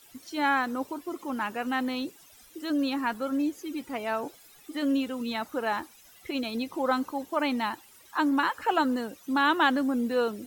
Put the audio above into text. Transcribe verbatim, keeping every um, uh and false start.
दुखिया नखरफोरखौ नागारनानै जोंनि हादरनि सिबिथायाव जोंनि रौनियाफोरा थैनायनि खौरांखौ फरायना आं मा खालामनो मा मानो मोनदों।